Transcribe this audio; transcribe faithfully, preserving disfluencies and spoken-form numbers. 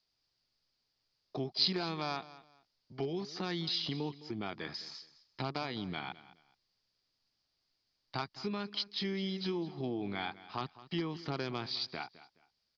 こちらは防災下妻です。ただいま竜巻注意情報が発表されました。